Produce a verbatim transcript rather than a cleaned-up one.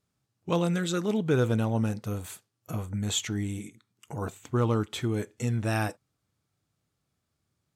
Well, and there's a little bit of an element of of mystery or thriller to it in that